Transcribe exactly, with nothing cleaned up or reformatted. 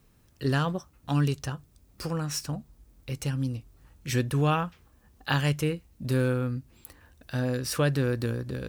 L'arbre, en l'état, pour l'instant, est terminé. Je dois arrêter de, euh, soit de, de, de,